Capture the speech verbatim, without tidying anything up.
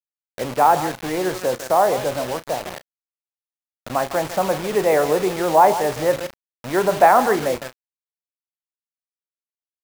And God, your Creator, says, sorry, it doesn't work that way. And my friend, some of you today are living your life as if you're the boundary maker.